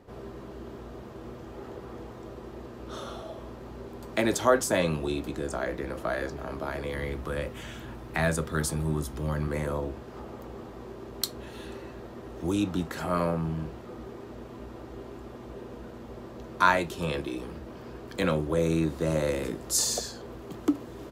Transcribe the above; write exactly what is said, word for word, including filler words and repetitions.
And it's hard saying we because I identify as non-binary, but as a person who was born male, we become eye candy in a way that